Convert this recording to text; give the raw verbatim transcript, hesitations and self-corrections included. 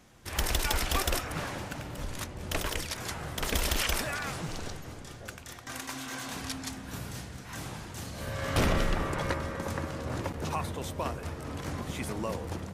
Hostile spotted. She's alone.